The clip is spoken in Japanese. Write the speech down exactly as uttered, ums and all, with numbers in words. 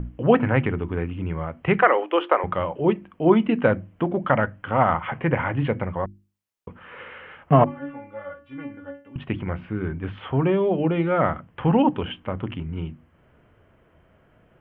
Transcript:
覚えてないけれど具体的には手から落としたのか置い、置いてたどこからか手で弾いちゃったのか、あ、iPhone が地面に向かって落ちてきます。でそれを俺が取ろうとした時に